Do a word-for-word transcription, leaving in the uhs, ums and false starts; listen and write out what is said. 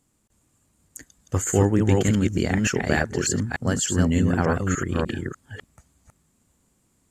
Before we begin with the actual baptism, let's renew our creed.